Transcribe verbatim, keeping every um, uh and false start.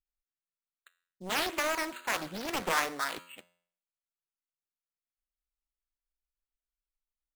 Meidwaan foar de hiele dei meitsje.